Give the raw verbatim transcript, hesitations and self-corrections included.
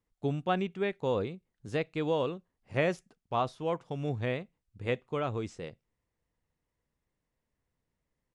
কোম্পানীটোৱে কয় যে কেৱল হেশ্বড পাছৱৰ্ডসমূহহে ভেদ কৰা হৈছে।